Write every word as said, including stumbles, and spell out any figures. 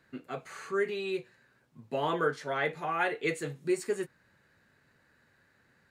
a pretty bomber tripod. It's a, it's because it's